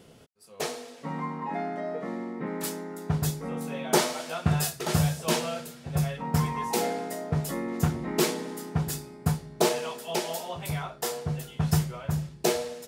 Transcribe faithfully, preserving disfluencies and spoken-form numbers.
So, so say I, I've done that, and I solo, and then I do this here. And then I'll, I'll, I'll hang out, then you just keep going.